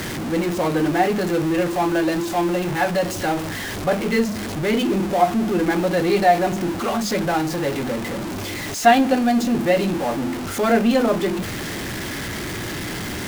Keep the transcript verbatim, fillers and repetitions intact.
when you solve the numericals, your mirror formula, lens formula, you have that stuff. But it is very important to remember the ray diagrams to cross-check the answer that you get here. Sign convention, very important. For a real object,